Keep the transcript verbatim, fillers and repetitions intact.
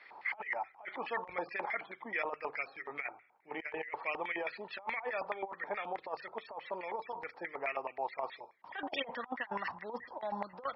xariga ay ku soo dhameysteen xabsi ku yaala dalkaasi Cumaan wariyaha Faadimo Yaasiin Jaamac ayaa daba warbixin amuurtaasi ku saabsan looga soo dirtay magaalada Boosaaso saddex iyo toban maxbuus oo muddo